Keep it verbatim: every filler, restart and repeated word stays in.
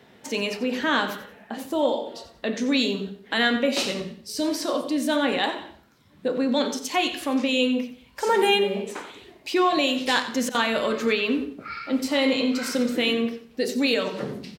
Is we have a thought, a dream, an ambition, some sort of desire that we want to take from being, come on in, purely that desire or dream and turn it into something that's real,